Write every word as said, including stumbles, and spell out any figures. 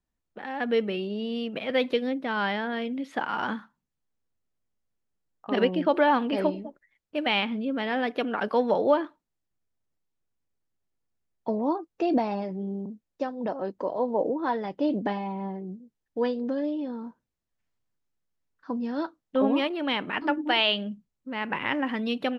Bà bị bị bẻ tay chân á, trời ơi nó sợ. Ừ Bà biết cái khúc đó không? Cái khúc thì cái bà hình như bà đó là trong đội cổ vũ á. ủa cái bà trong đội cổ vũ hay là cái bà quen với ờ, không nhớ. Tôi không Ủa nhớ nhưng mà bả tóc không nhớ. vàng và bả là hình như trong